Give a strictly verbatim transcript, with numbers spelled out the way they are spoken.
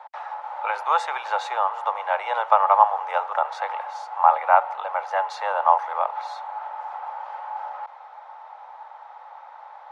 Les dues civilitzacions dominarien el panorama mundial durant segles, malgrat l'emergència de nous rivals.